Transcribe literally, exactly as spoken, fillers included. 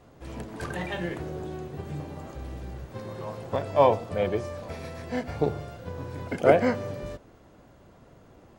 Henry. What? Oh, maybe. All right.